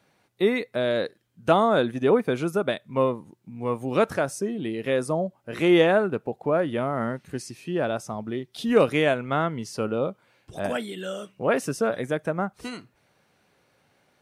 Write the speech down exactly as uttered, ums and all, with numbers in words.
Et euh, dans la vidéo, il fait juste dire, ben, moi, moi, vous retracer les raisons réelles de pourquoi il y a un crucifix à l'Assemblée. Qui a réellement mis ça là? Pourquoi euh, il est là? Oui, c'est ça, exactement. Hmm.